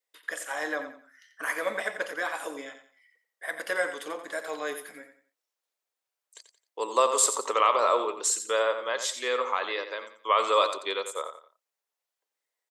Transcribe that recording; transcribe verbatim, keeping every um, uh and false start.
كاس عالم. انا كمان بحب اتابعها قوي يعني، بحب اتابع البطولات بتاعتها لايف كمان. والله بص كنت بلعبها الاول بس ب- ما عادش ليا اروح عليها، فاهم؟ بعد وقت وكده ف